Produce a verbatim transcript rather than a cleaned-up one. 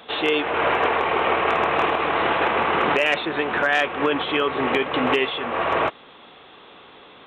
shape. Dash isn't cracked, windshield's in good condition.